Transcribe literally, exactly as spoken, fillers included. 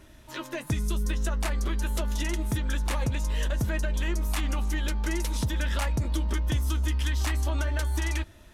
Trifft der siehst du's nicht an, dein Bild ist auf jeden ziemlich peinlich. Als wär dein Lebensstil nur viele Besenstiele reiten. Du bedienst so die Klischees von einer Szene.